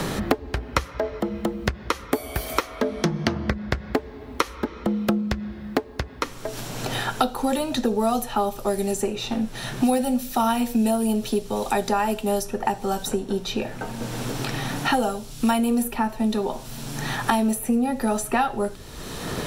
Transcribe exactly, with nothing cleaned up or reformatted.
According to the World Health Organization, more than five million people are diagnosed with epilepsy each year. Hello, my name is Catherine DeWolf. I am a senior Girl Scout worker.